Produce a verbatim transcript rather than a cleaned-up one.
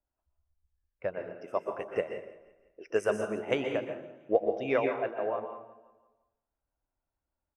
كان الاتفاق كالتالي: التزموا بالهيكل وأطيعوا الأوامر.